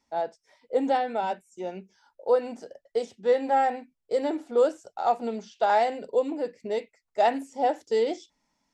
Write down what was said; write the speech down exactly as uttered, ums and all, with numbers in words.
in Dalmatien. Und ich bin dann in 'nem Fluss auf 'nem Stein umgeknickt, ganz heftig.